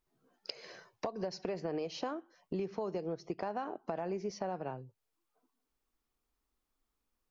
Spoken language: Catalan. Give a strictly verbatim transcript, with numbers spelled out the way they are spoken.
Poc després de néixer, li fou diagnosticada paràlisi cerebral.